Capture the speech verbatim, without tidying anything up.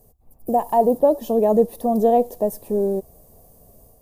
Bah, à l'époque, je regardais plutôt en direct parce que